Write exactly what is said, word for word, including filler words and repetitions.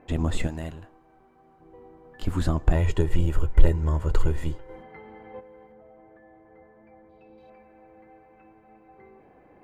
émotionnel qui vous empêche de vivre pleinement votre vie.